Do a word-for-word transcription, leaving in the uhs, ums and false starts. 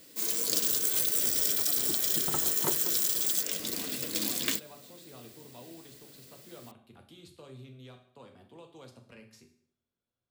Sosiaaliturvauudistuksesta työmarkkinakiistoihin ja toimeentulotuesta Brexit.